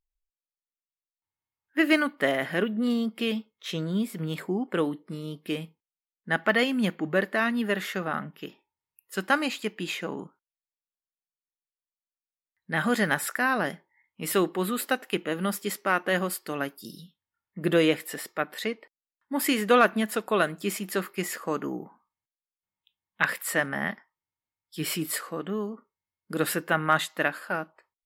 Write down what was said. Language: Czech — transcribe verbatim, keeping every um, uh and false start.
Vyvinuté hrudníky činí z mnichů proutníky. Napadají mě pubertální veršovánky. Co tam ještě píšou? Nahoře na skále jsou pozůstatky pevnosti z pátého století. Kdo je chce spatřit, musí zdolat něco kolem tisícovky schodů. A chceme? Tisíc schodů? Kdo se tam má štrachat?